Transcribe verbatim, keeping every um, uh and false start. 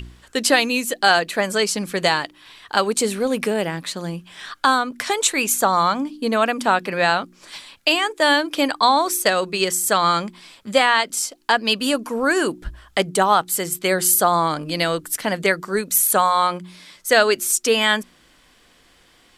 The Chinese uh, translation for that, uh, which is really good, actually. Um, country song, you know what I'm talking about. Anthem can also be a song that uh, maybe a group adopts as their song. You know, it's kind of their group's song. So it stands.